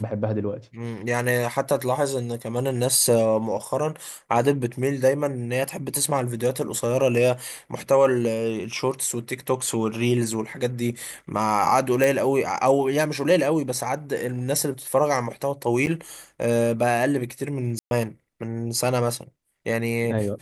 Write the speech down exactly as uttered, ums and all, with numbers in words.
بحبها دلوقتي. مم، يعني حتى تلاحظ ان كمان الناس آه، مؤخرا عادت بتميل دايما ان هي تحب تسمع الفيديوهات القصيره اللي هي محتوى ال- الشورتس والتيك توكس والريلز والحاجات دي. مع عاد قليل قوي، او يعني مش قليل قوي، بس عاد الناس اللي بتتفرج على المحتوى الطويل آه، بقى اقل بكتير من زمان، من سنه مثلا يعني. ايوه